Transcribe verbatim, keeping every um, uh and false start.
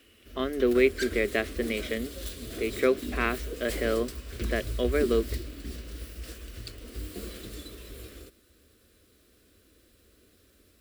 On the way to their destination, they drove past a hill that overlooked